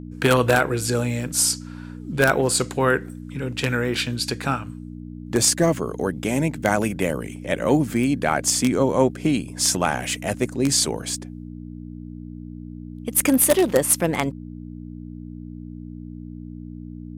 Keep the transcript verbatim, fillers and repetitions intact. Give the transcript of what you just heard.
build that resilience that will support, you know, generations to come. Discover Organic Valley Dairy at ov.coop slash ethically sourced. It's Consider This from N.